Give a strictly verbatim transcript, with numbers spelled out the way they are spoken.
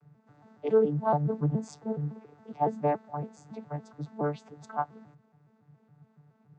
Italy won the women's split because their points difference was worse than Scotland.